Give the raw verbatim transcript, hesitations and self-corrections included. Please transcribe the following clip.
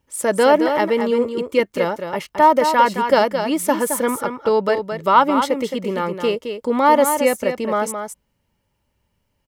Southern avenue इत्यत्र अष्टादशाधिक द्विसहस्रं October द्वाविंशतिः दिनाङ्के कुमारस्य प्रतिमा स्थापिता।